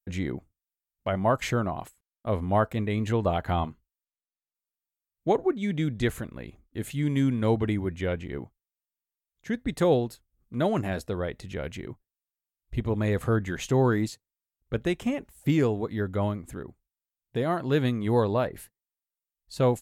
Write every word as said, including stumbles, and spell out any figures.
You by Mark Chernoff of mark and angel dot com. What would you do differently if you knew nobody would judge you? Truth be told, no one has the right to judge you. People may have heard your stories, but they can't feel what you're going through. They aren't living your life. So